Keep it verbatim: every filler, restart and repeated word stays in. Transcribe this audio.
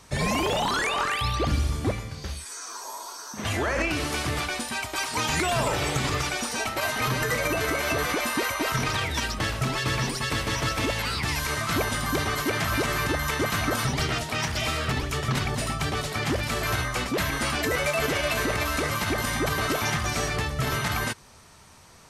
Ready? Go!